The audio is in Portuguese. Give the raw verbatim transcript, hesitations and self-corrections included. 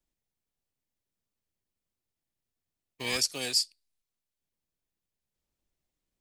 Conheço, conheço.